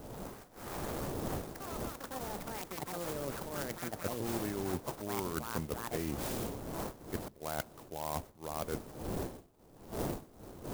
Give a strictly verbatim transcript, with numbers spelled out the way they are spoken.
Polio cord from the base. Its black cloth rotted